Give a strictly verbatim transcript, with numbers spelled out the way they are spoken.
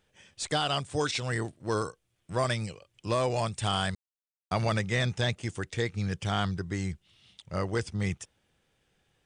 Scott, unfortunately, we're running low on time. I want to again thank you for taking the time to be uh, with me.